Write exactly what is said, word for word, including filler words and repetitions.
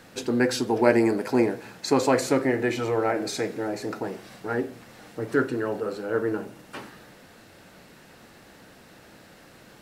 Just a mix of the wetting and the cleaner. So it's like soaking your dishes overnight in the sink. They're nice and clean, right? My thirteen-year-old does that every night.